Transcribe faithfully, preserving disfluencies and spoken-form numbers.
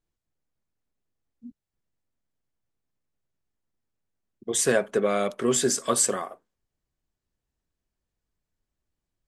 بص، هي بتبقى بروسيس اسرع.